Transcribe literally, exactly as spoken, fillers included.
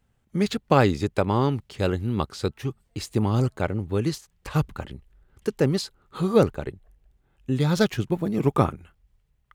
مےٚ چھےٚ پے ز تمام کھیلن ہنٛد مقصد چھ استعمال کرن وٲلس تھپھ کرٕنۍ تہٕ تٔمس ہٲل کرٕنۍ، لہذا چھس بہٕ وۄنۍ رکان۔